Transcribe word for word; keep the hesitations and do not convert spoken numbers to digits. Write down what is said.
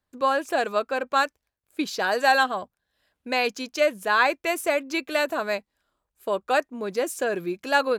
Football सर्व करपांत फिशाल जालां हांव. मॅचीचे जायते सॅट जिखल्यात हांवें, फकत म्हजे सर्व्हीक लागून.